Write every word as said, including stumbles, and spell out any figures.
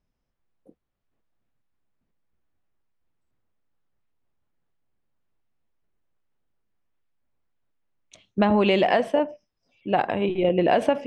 ما هو للأسف، لا هي للأسف